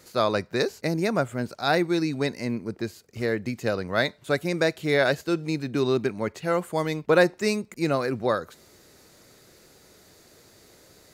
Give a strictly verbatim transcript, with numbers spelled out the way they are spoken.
style like this. And yeah, my friends, I really went in with this hair detailing, right? So I came back here. I still need to do a little bit more terraforming, but I think, you know, it works.